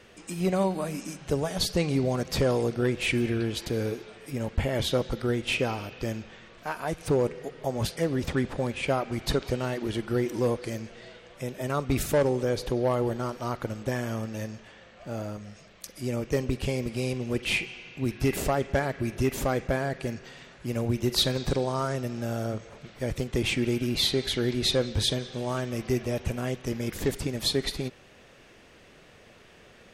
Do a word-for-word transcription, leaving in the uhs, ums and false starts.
You know, the last thing you want to tell a great shooter is to, you know, pass up a great shot. And I thought almost every three-point shot we took tonight was a great look, and and, and I'm befuddled as to why we're not knocking them down. And, um, you know, it then became a game in which we did fight back. We did fight back, and, you know, we did send them to the line, and uh, I think they shoot eighty-six or eighty-seven percent from the line. They did that tonight. They made fifteen of sixteen.